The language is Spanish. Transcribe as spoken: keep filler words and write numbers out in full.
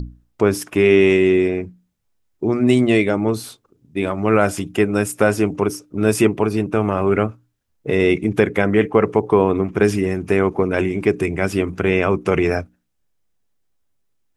pues que un niño, digamos, digámoslo así, que no está cien por ciento, no es cien por ciento maduro, eh, intercambie el cuerpo con un presidente o con alguien que tenga siempre autoridad.